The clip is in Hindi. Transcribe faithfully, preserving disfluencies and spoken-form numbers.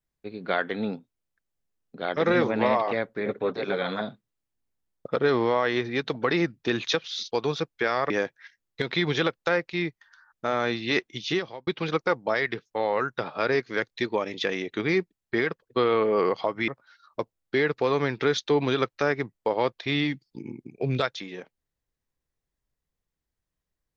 देखिए, गार्डनिंग। अरे गार्डनिंग मैंने वाह। क्या है, पेड़ पौधे लगाना। अरे वाह, ये ये तो बड़ी ही दिलचस्प पौधों से प्यार है। क्योंकि मुझे लगता है कि अ, ये ये हॉबी तो मुझे लगता है बाय डिफॉल्ट हर एक व्यक्ति को आनी चाहिए, क्योंकि पेड़ हॉबी और पेड़ पौधों में इंटरेस्ट तो मुझे लगता है कि बहुत ही उम्दा चीज है।